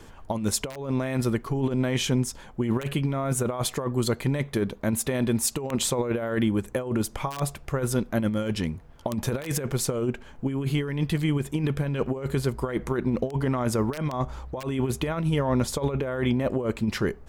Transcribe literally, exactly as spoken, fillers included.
On the stolen lands of the Kulin nations, we recognise that our struggles are connected and stand in staunch solidarity with elders past, present and emerging. On today's episode, we will hear an interview with Independent Workers of Great Britain organiser Rema while he was down here on a solidarity networking trip.